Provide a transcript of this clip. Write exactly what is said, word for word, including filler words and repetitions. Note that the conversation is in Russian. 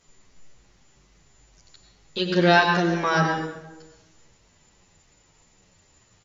Игра кальмара.